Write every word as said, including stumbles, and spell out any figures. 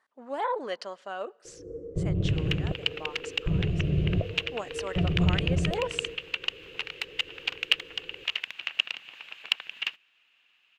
"Well, little folks," said Julia in mock surprise, "what sort of a party is this?"